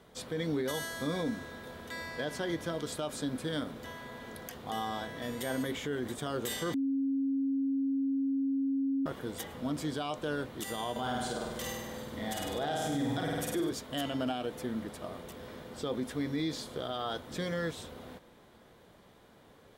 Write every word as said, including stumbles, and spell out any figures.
Spinning wheel, boom. That's how you tell the stuff's in tune. Uh, and you got to make sure the guitars are perfect. Because once he's out there, he's all by himself. And the last thing you want to do is hand him an out-of-tune guitar. So between these uh, tuners,